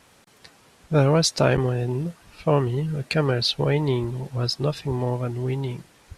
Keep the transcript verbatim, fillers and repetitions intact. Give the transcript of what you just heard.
There was a time when, for me, a camel's whining was nothing more than whining.